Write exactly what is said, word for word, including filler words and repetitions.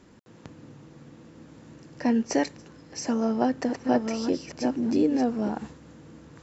концерт салавата фатхетдинова